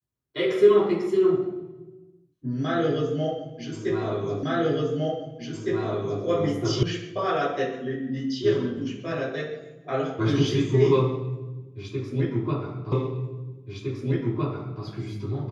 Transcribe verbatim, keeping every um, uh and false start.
Excellent, excellent. Malheureusement, je sais pas pour Malheureusement. malheureusement, je sais pas pourquoi Malheureusement, mes c'est tirs ne touchent pas la tête. Les les tirs ne touchent pas la tête alors Bah, je que t'explique j'essaie pourquoi. Je t'explique oui, pourquoi. Pa pa Je t'explique oui, pourquoi. Pa parce que justement